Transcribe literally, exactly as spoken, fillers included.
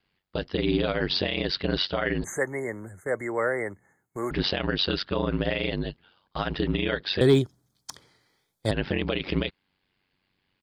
but they are saying it's going to start in Sydney in February and move to San Francisco in May and then on to New York City. And if anybody can make